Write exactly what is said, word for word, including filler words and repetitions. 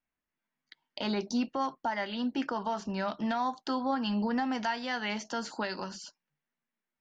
El equipo paralímpico bosnio no obtuvo ninguna medalla de estos Juegos.